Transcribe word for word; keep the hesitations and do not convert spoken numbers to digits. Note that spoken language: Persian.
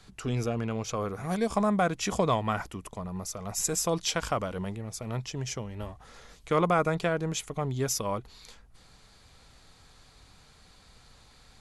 تو این زمینه مشاوره. ولی آخه من برای چی خودمو محدود کنم؟ مثلا سه سال چه خبره؟ مگه مثلا چی میشه و اینا که حالا بعدن کردیمش فکر کنم یه سال.